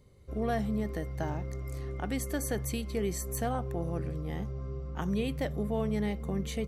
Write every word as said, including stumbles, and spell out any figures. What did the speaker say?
Ulehněte tak, abyste se cítili zcela pohodlně a mějte uvolněné končetiny.